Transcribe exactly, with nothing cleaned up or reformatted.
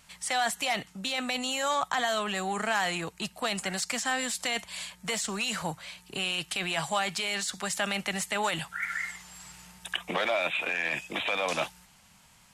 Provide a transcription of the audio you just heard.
Sebastián, bienvenido a la W Radio y cuéntenos qué sabe usted de su hijo eh, que viajó ayer supuestamente en este vuelo. Buenas, eh, ¿cómo está Laura?